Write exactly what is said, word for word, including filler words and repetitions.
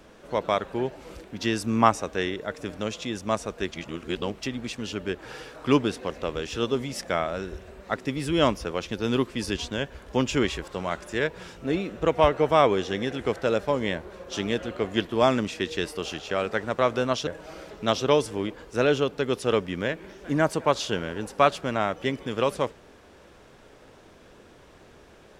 Aquaparku, gdzie jest masa tej aktywności, jest masa tych ludzi. No, chcielibyśmy, żeby kluby sportowe, środowiska aktywizujące właśnie ten ruch fizyczny włączyły się w tą akcję, no i propagowały, że nie tylko w telefonie, czy nie tylko w wirtualnym świecie jest to życie, ale tak naprawdę nasze, nasz rozwój zależy od tego, co robimy i na co patrzymy, więc patrzmy na piękny Wrocław.